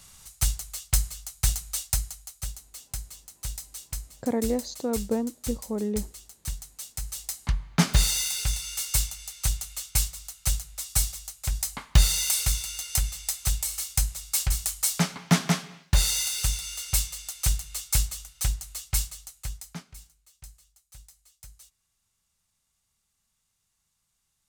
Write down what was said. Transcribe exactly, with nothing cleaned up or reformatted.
королевство бен и холли